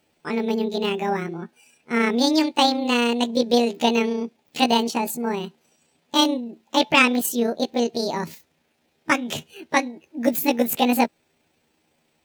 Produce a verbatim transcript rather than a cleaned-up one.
ano man yung ginagawa mo. Um, yan yung time na nagbi-build ka ng credentials mo eh. And I promise you, it will pay off. Pag, pag goods na goods ka na sa